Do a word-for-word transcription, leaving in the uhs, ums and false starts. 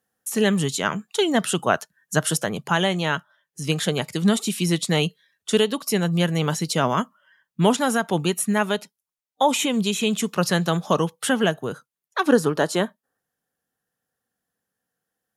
stylem życia, czyli na przykład zaprzestanie palenia, zwiększenie aktywności fizycznej czy redukcję nadmiernej masy ciała, można zapobiec nawet osiemdziesiąt procent chorób przewlekłych. A w rezultacie?